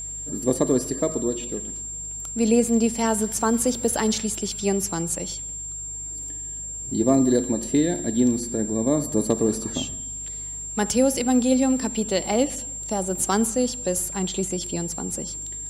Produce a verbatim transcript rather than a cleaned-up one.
С двадцатого стиха по двадцать четвёртый. Wir lesen die Verse zwanzig bis einschließlich vierundzwanzig. Евангелие от Матфея, одиннадцатая глава, с двадцатого стиха. Matthäus Evangelium, Kapitel elf, Verse zwanzig bis einschließlich vierundzwanzig.